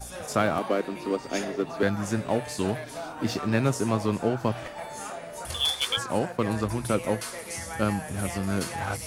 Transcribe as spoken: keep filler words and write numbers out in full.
Polizeiarbeit und sowas eingesetzt werden, die sind auch so. Ich nenne das immer so ein Over... auch, weil unser Hund halt auch ähm, ja, so eine, ja,